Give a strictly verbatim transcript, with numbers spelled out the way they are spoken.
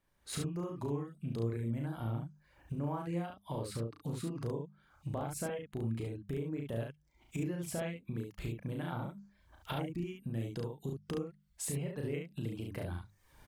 ᱥᱩᱱᱫᱚᱨᱜᱚᱲ ᱫᱚᱨᱮ ᱢᱮᱱᱟᱜᱼᱟ᱾ ᱱᱚᱣᱟ ᱨᱮᱭᱟᱜ ᱚᱣᱥᱚᱛ ᱩᱥᱩᱞ ᱫᱚ ᱵᱟᱨᱥᱟᱭ ᱯᱩᱱᱜᱮᱞ ᱯᱮ ᱢᱤᱴᱟᱨ ᱤᱨᱟᱹᱞ ᱥᱟᱭ ᱢᱤᱫ ᱯᱷᱤᱴ ᱢᱮᱱᱟᱜᱼᱟ᱾ ᱟᱭᱵᱤ ᱱᱟᱹᱭ ᱫᱚ ᱩᱛᱛᱚᱨ ᱥᱮᱦᱮᱫ ᱨᱮ ᱞᱤᱸᱜᱤᱱ ᱠᱟᱱᱟ᱾